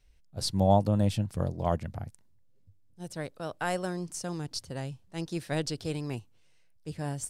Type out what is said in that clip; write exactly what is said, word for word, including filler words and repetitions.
A small donation for a large impact. That's right. Well, I learned so much today. Thank you for educating me, because